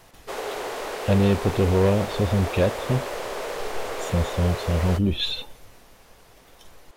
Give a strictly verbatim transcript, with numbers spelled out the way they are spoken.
Allée Poteroa, soixante-quatre, cinq cents Saint-Jean-de-Luz